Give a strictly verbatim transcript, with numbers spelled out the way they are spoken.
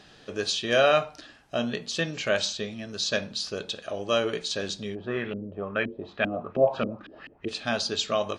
this year, and it's interesting in the sense that although it says New Zealand, you'll notice down at the bottom it has this rather